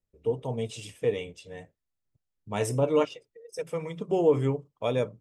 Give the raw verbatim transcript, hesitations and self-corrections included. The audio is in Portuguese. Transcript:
totalmente diferente, né? Mas em Bariloche a experiência foi muito boa, viu? Olha,